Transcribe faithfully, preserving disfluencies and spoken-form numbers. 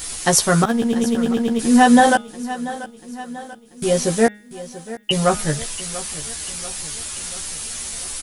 As for money, you have none of he has a very rough